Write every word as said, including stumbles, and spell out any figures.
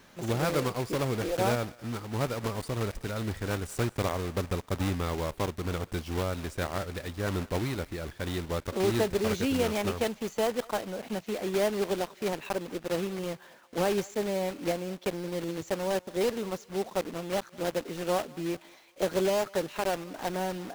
وهذا ما أوصله الاحتلال نعم وهذا ما أوصله الاحتلال من خلال السيطرة على البلدة القديمة وفرض منع التجوال لساعات لأيام طويلة في الخليل وتقييد وتدريجيا يعني نعم. كان في سابقة إنه إحنا في أيام يغلق فيها الحرم الإبراهيمي، وهي السنة يعني يمكن من السنوات غير المسبوقة بأنهم يأخذوا هذا الإجراء بإغلاق الحرم أمام